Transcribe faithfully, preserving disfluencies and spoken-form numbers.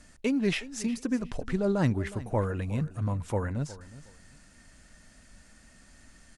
English seems to be the popular language for quarrelling in among foreigners.